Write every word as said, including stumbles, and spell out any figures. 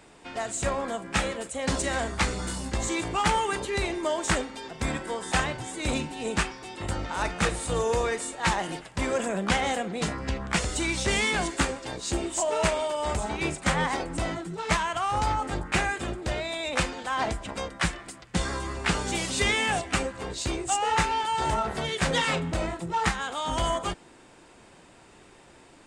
That's shown of great attention. She's poetry in motion, a beautiful sight to see. I get so excited viewing her anatomy. She's shield, she's oh, she's got, got all the girls a man like. She's shield, she's oh, she's got, got all the.